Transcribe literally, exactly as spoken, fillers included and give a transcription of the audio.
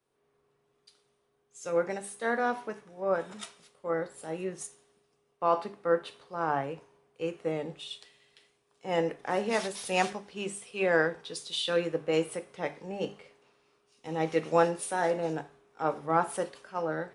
So we're going to start off with wood, of course. I use Baltic birch ply, eighth inch. And I have a sample piece here just to show you the basic technique. And I did one side in a russet color